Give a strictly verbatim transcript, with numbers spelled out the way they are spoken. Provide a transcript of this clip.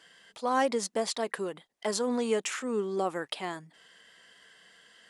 Plied as best I could, as only a true lover can.